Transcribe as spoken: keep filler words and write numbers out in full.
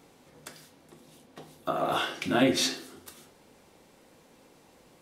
Uh, nice.